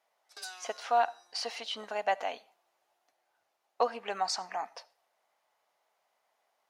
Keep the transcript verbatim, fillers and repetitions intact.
Cette fois, ce fut une vraie bataille, horriblement sanglante.